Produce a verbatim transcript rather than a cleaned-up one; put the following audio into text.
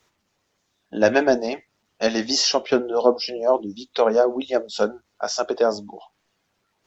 La même année, elle est vice-championne d'Europe junior de Victoria Williamson à Saint-Pétersbourg.